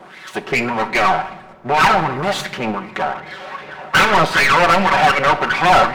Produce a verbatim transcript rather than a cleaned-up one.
It's the kingdom of God. Well, I don't want to miss the kingdom of God. I want to say, Lord, I want to have an open heart